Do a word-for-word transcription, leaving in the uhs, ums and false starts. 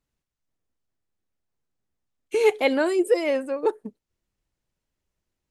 Él no dice eso.